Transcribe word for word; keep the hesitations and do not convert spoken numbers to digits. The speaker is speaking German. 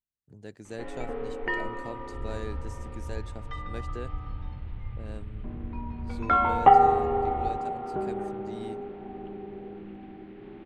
in der Gesellschaft nicht gut ankommt, weil das die Gesellschaft nicht möchte. Ähm, so Leute, gegen Leute anzukämpfen, die